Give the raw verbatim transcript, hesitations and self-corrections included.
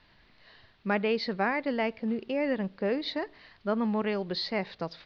Maar deze waarden lijken nu eerder een keuze dan een moreel besef dat